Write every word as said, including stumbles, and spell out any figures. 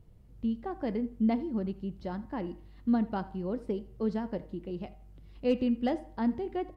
टीकाकरण नहीं होने की जानकारी मनपा की ओर से उजागर की गई है। अठारह प्लस अंतर्गत